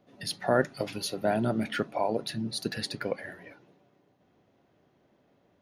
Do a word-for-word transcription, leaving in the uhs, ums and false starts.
is part of the Savannah Metropolitan Statistical Area.